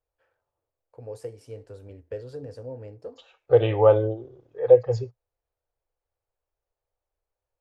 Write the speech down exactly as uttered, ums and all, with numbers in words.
como seiscientos mil pesos en ese momento. Pero igual era casi